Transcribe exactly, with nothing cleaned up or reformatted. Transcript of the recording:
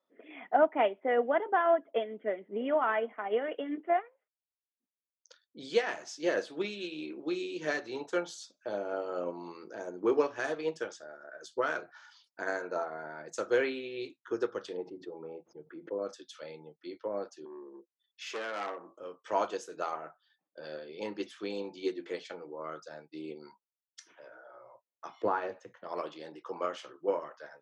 Okay, so what about interns? Do you I hire interns? Yes, yes, we we had interns, um, and we will have interns uh, as well. And uh, it's a very good opportunity to meet new people, to train new people, to share our uh, projects that are uh, in between the education world and the uh, applied technology and the commercial world. And